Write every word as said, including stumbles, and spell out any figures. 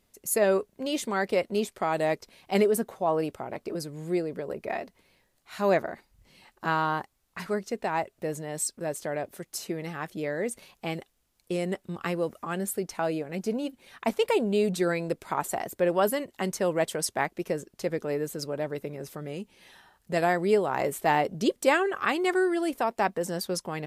So niche market, niche product, and it was a quality product. It was really, really good. However, uh, I worked at that business, that startup, for two and a half years. And in, I will honestly tell you, and I didn't even, I think I knew during the process, but it wasn't until retrospect, because typically this is what everything is for me, that I realized that deep down, I never really thought that business was going to